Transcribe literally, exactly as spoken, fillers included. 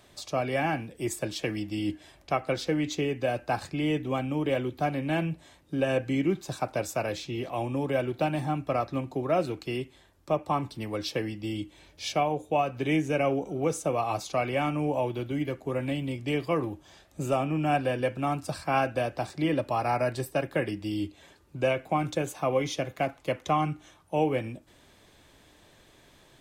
استرالیان ایستل شوی دی. ټاکل شوی چې د تخلید و نور الوتنې نن له بیروت څخه تر سره شي او نور الوتنې هم پر راتلونکو ورځو کې په پام کې نیول شوی دی. شاوخوا درې زره اوه سوه استرالیانو او د دوی د کورنۍ نږدې غړو ځانونه له لبنان څخه د تخلیه لپاره راجستر کړي دي. د کوانټس هوایي شرکت کپټان اوون